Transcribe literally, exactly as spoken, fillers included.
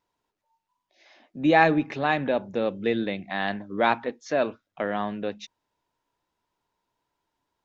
The ivy climbed up the building and wrapped itself around the church.